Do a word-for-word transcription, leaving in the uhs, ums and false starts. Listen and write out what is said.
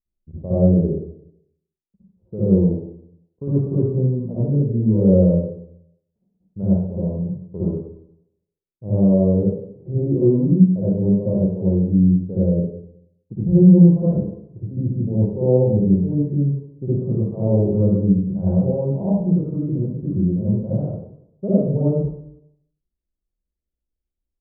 decided. So, first person, I'm going to do uh, Mastodon first. Uh, K O E, as one dot X Y Z said, depends on the price. To see if people more stall, maybe inflation, just because of how readily you can add on. Often they're pretty inexperienced and fast. So that's one